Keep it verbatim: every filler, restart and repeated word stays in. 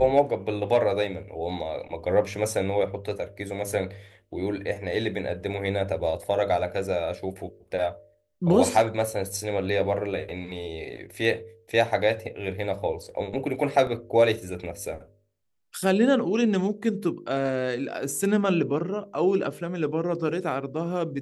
هو معجب باللي بره دايما، هو ما ما جربش مثلا ان هو يحط تركيزه مثلا ويقول احنا ايه اللي بنقدمه هنا، طب اتفرج على كذا اشوفه بتاع. هو بص، حابب مثلا السينما اللي هي بره لان فيها فيها حاجات غير هنا خالص، او ممكن يكون حابب الكواليتي ذات نفسها. خلينا نقول ان ممكن تبقى السينما اللي بره او الافلام اللي بره طريقة عرضها